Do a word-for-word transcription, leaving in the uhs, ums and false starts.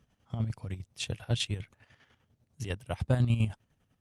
המקורית של השיר זיאד רחבאני.